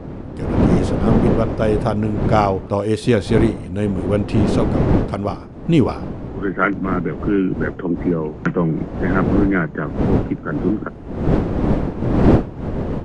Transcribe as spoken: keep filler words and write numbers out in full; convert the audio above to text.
เจ้าหน้าที่สนามบินวัดไตท่านหนึ่งกล่าวต่อเอเชียซีรีส์ในมื้อวันที่ยี่สิบเก้าธันวาคมนี่ว่าผู้โดยสารมาแบบคือแบบท่องเที่ยวต้องได้รับอนุญาตจากผู้คิดการทุนครับ